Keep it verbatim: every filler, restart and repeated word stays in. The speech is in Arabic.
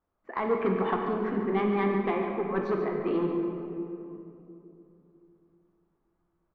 اسألك انتوا حاطين في البلان يعني بتاعتكم بادجت قد ايه؟